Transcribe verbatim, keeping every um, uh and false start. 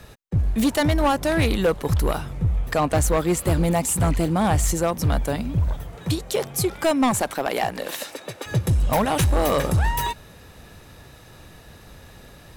Vitamin Water est là pour toi. Quand ta soirée se termine accidentellement à six heures du matin, puis que tu commences à travailler à neuf. On lâche pas.